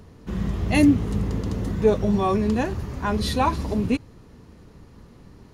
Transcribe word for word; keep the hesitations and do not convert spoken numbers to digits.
en de omwonenden aan de slag om dit